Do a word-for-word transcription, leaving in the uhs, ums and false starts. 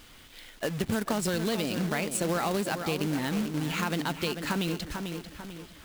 the protocols are living, right? So we're always updating them. We have an update coming to coming to coming.